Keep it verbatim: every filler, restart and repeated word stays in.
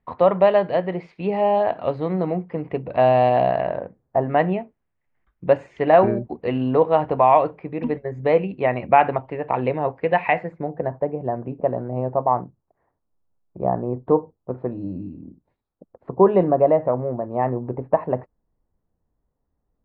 اختار بلد ادرس فيها، اظن ممكن تبقى المانيا. بس لو مم. اللغة هتبقى عائق كبير بالنسبة لي، يعني بعد ما ابتدي اتعلمها وكده، حاسس ممكن اتجه لامريكا، لان هي طبعا يعني توب في ال... في كل المجالات عموما يعني، وبتفتح لك